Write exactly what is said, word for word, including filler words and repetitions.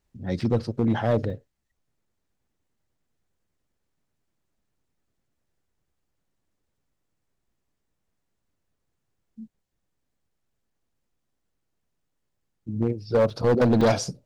هيفيدك في كل حاجة. بالظبط، هو ده اللي بيحصل.